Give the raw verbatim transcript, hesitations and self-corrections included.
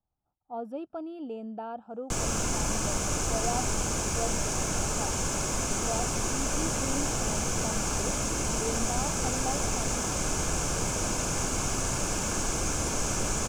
अझै पनि लेनदारहरू प्रयास गरिरहेका छन्।